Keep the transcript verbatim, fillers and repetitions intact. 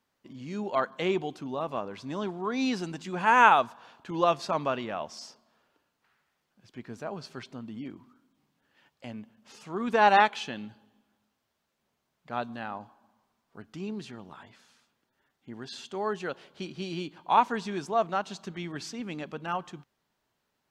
you are able to love others. And the only reason that you have to love somebody else is because that was first done to you. And through that action, God now redeems your life. He restores your life. He, he, he offers you his love, not just to be receiving it, but now to